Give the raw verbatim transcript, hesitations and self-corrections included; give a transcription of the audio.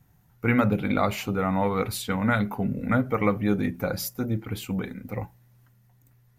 Prima del rilascio della nuova versione al comune per l'avvio dei test di presubentro.